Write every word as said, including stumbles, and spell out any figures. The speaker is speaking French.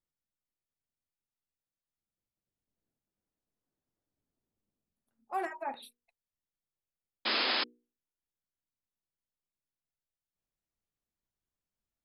Oh la vache.